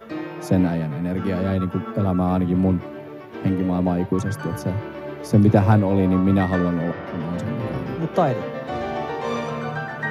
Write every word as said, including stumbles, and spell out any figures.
sen äijän energia jäi niin kuin elämään ainakin mun henkimaailmaa ikuisesti. Että se, se mitä hän oli, niin minä haluan olla. Mutta taide.